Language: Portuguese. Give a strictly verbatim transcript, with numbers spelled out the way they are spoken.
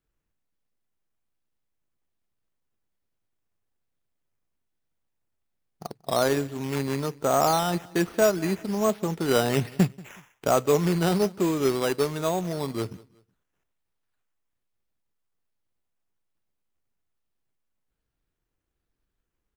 Mas o menino tá especialista no assunto já, hein? Tá dominando tudo, vai dominar o mundo.